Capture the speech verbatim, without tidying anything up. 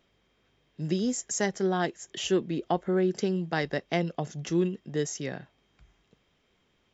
These satellites should be operating by the end of June this year